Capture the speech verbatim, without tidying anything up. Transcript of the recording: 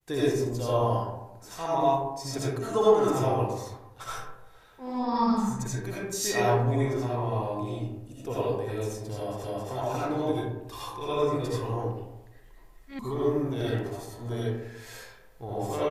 그때 진짜 사막 진짜 끝없는 사막이었어. 진짜 끝이 안 보이는 사막이 있더라. 내가 진짜 사막 한가운데 다 떨어진 것처럼 그런 데를 봤어. 근데 어,